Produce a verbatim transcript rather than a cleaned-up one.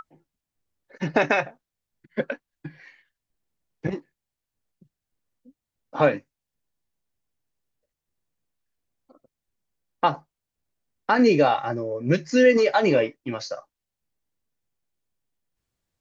え、はい。あ、兄が、あの、むつ上に兄がいました。